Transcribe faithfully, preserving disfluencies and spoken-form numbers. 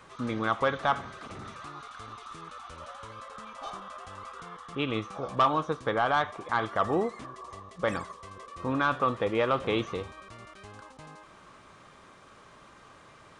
ninguna puerta. Y listo. Vamos a esperar a, al Kabú. Bueno, una tontería lo que hice.